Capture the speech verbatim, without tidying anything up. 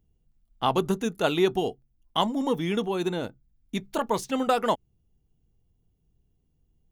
അബദ്ധത്തിൽ തള്ളിയപ്പോ അമ്മൂമ്മ വീണുപോയതിന് ഇത്ര പ്രശ്നമുണ്ടാക്കണോ?